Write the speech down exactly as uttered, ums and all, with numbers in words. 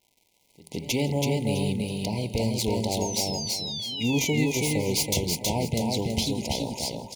The general name dibenzodioxins usually refers to dibenzopyridioxins.